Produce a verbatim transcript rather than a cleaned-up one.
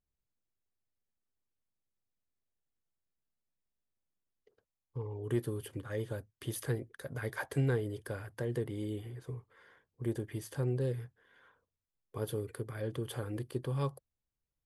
어, 우리도 좀 나이가 비슷하니까, 나이 같은 나이니까 딸들이. 그래서 우리도 비슷한데, 맞아. 그 말도 잘 안 듣기도 하고,